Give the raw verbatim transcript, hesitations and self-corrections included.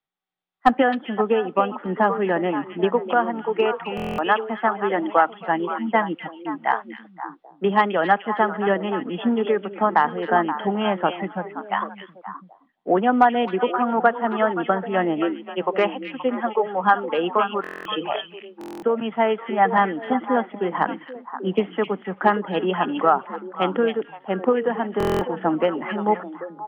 한편 중국의 이번 군사훈련은 미국과 한국의 동연합해상훈련과 기간이 상당히 겹습니다. 미한연합해상훈련은 이십육 일부터 나흘간 동해에서 펼쳐집니다. 오 년 만에 미국 항모가 참여한 이번 훈련에는 미국의 핵추진 항공모함 레이건호를 지휘해 탄도미사일 순양함 챈슬러스빌함, 이지스 구축함 베리함과 벤톨드, 벤폴드함 등 구성된 항모